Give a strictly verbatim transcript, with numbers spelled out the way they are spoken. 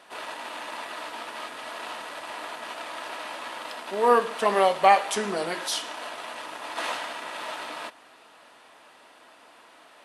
We're coming up about two minutes.